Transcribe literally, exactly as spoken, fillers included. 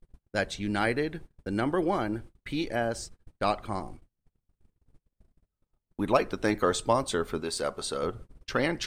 That's United, the number one, P S dot com. We'd like to thank our sponsor for this episode, Tran